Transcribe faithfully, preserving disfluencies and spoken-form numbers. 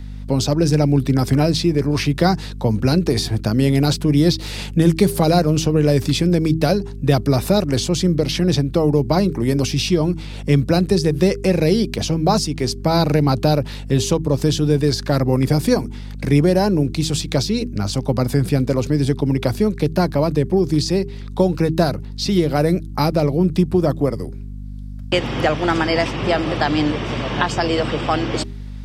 responsables de la multinacional siderúrgica Complantes, también en Asturias, nel que falaron sobre la decisión de Mittal de aplazarles sus inversiones en toda Europa, incluyendo Sisión, en plantes de D R I, que son básicas para rematar el so proceso de descarbonización. Rivera non quiso sí casi, na so comparecencia ante los medios de comunicación que está acabando de producirse, concretar si llegaren a algún tipo de acuerdo. De alguna manera, efectivamente, también ha salido Gijón.